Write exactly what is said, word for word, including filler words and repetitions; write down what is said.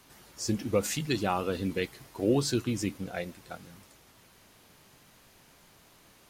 sind über viele Jahre hinweg große Risiken eingegangen.